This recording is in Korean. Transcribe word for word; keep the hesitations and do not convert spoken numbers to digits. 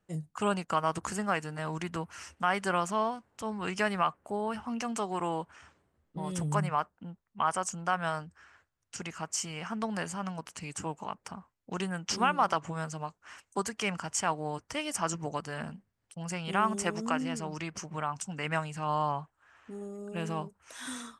네. 그러니까 나도 그 생각이 드네. 우리도 나이 들어서 좀 의견이 맞고 환경적으로 어, 조건이 음, 맞, 맞아준다면 둘이 같이 한 동네에 사는 것도 되게 좋을 것 같아. 우리는 주말마다 음, 보면서 막 보드게임 같이 하고 되게 자주 보거든. 동생이랑 제부까지 해서 음, 우리 부부랑 총 네명이서 그래서 음.